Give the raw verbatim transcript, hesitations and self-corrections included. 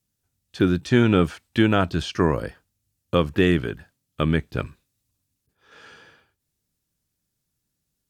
to the tune of Do Not Destroy, of David, a Miktam.